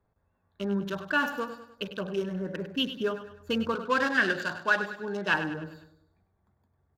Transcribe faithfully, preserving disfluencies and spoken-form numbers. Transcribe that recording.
En muchos casos, estos bienes de prestigio se incorporan a los ajuares funerarios.